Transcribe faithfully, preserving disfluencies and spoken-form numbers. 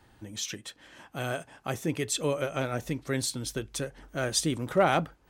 Street. Uh, I think it's, or, and I think, for instance, that uh, uh, Stephen Crabb